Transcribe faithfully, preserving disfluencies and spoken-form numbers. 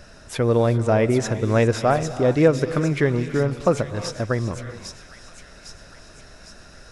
As her little anxieties had been laid aside, the idea of the coming journey grew in pleasantness every moment.